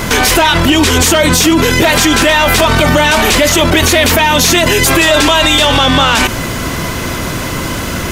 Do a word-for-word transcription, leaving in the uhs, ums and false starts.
Stop you, search you, pat you down, fuck around. Guess your bitch ain't found shit, still money on my mind.